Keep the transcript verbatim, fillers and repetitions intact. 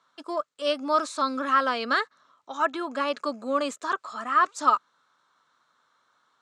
को एग्मोर सङ्ग्रहालयमा अडियो गाइडको गुणस्तर खराब छ।